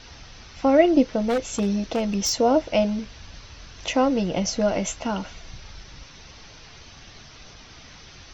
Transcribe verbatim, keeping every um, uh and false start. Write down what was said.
Foreign diplomats say he can be suave and charming as well as tough.